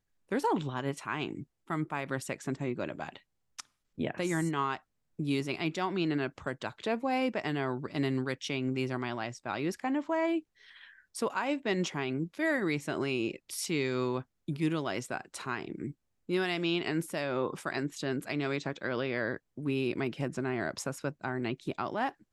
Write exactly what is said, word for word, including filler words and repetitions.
there's a lot of time from five or six until you go to bed. Yes. That you're not using. I don't mean in a productive way, but in a an enriching, these are my life's values kind of way. So I've been trying very recently to utilize that time. You know what I mean? And so, for instance, I know we talked earlier, we, my kids and I are obsessed with our Nike outlet.